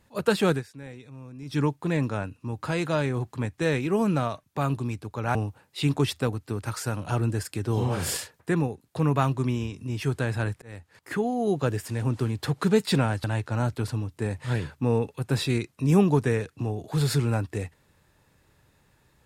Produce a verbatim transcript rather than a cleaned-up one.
私はですね、にじゅうろくねんかん、もう海外を含めていろんな番組とか進行したことたくさんあるんですけど、はい、でもこの番組に招待されて、今日がですね、本当に特別なんじゃないかなと思って、はい、もう私、日本語でもう放送するなんて、